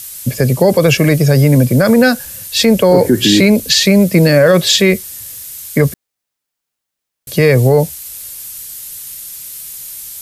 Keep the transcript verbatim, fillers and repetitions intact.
επιθετικό, οπότε σου λέει τι θα γίνει με την άμυνα, συν, το, όχι, όχι. συν, συν την ερώτηση η οποία και εγώ